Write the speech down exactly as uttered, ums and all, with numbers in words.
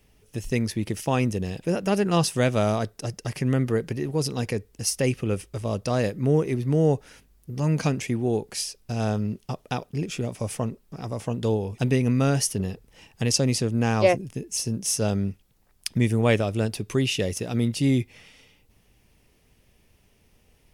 the things we could find in it. But that, that didn't last forever. I, I I can remember it, but it wasn't like a, a staple of, of our diet. More, it was more long country walks um, up out literally out of our front out of our front door and being immersed in it. And it's only sort of now yeah. th- th- since um, moving away that I've learned to appreciate it. I mean, do you?